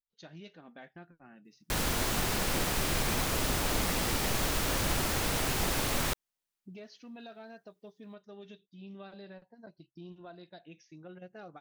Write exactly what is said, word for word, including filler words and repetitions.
चाहिए कहाँ, बैठना कहाँ है बेसिकली? गेस्ट रूम में लगाना है, तब तो फिर मतलब वो जो तीन वाले रहते हैं ना, कि तीन वाले का एक सिंगल रहता है और